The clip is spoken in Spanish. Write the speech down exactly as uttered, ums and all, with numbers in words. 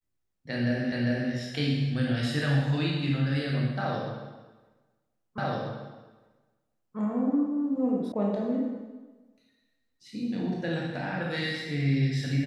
de andar, de andar en skate. Bueno, ese era un hobby que no te había contado. Contado. Ah, no, cuéntame. Sí, me gusta en las tardes eh, salir